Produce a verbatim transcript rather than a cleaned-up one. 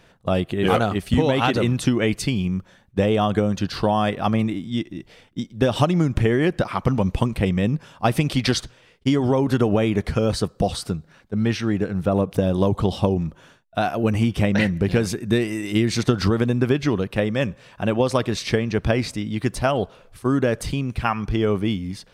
Like, if, yeah. if you Poor make Adam. it into a team, they are going to try. I mean, you, you, the honeymoon period that happened when Punk came in, I think he just he eroded away the curse of Boston, the misery that enveloped their local home uh, when he came in, because yeah. the, he was just a driven individual that came in, and it was like his change of pace. You could tell through their team cam P O Vs